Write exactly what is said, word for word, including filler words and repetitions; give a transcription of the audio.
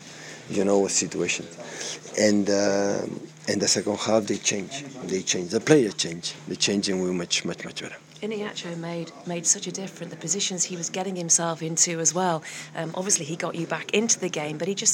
you know, situation. And uh, and the second half they change, they change. The players change, they change, and we're much, much, much better. Iheanacho made made such a difference. The positions he was getting himself into as well. Um, obviously, he got you back into the game, but he just